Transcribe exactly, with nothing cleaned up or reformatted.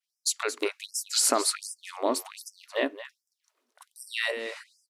Spell Baby sam sobie istnieją most, istnieje, nie?